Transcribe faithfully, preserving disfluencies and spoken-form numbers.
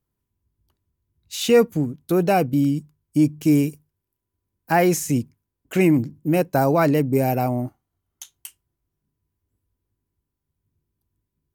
Ṣéèpù tó dàbí ike áìsì cream mẹ́ta wà lẹ́gbẹ̀ẹ́ ara wọn.